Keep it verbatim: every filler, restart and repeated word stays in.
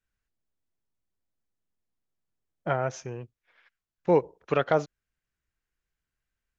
Ah, sim. Pô, por acaso,